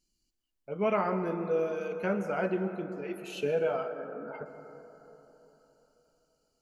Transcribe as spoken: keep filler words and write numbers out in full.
عبارة عن ال- كنز عادي ممكن تلاقيه في الشارع.